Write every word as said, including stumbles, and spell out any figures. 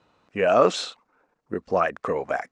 "Yes," replied Crovac.